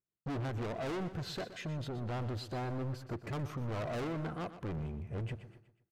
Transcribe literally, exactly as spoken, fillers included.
You have your own perceptions and understandings that come from your own upbringing, education.